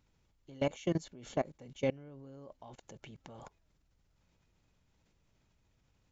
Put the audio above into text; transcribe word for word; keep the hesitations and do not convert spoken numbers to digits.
Elections reflect the general will of the people.